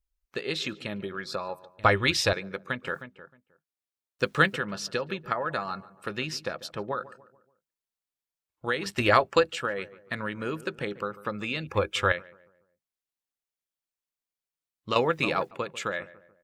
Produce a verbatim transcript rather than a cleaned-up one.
The issue can be resolved by resetting the printer. The printer must still be powered on for these steps to work. Raise the output tray and remove the paper from the input tray. Lower the output tray.